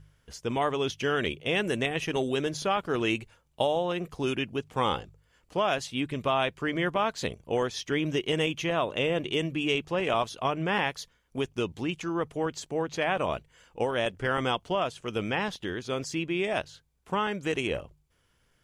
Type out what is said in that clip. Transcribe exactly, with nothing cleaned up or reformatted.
The Marvelous Journey, and the National Women's Soccer League, all included with Prime. Plus, you can buy Premier Boxing or stream the N H L and N B A playoffs on Max with the Bleacher Report Sports add-on, or add Paramount Plus for the Masters on C B S. Prime Video.